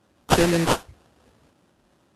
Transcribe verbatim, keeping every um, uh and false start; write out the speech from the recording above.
Челлендж.